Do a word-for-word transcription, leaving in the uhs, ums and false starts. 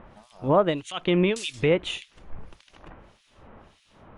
Well then, fucking mute me, bitch.